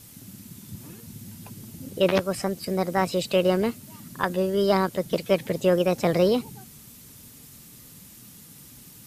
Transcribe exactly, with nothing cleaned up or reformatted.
ये देखो संत सुंदरदास स्टेडियम है। अभी भी यहाँ पे क्रिकेट प्रतियोगिता चल रही है।